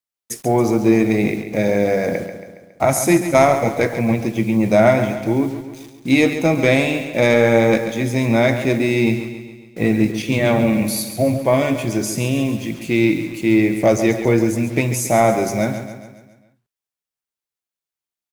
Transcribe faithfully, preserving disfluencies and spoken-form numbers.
esposa dele é, aceitava até com muita dignidade e tudo. E ele também, é, dizem, né, que ele, ele tinha uns rompantes, assim, de que, que fazia coisas impensadas, né?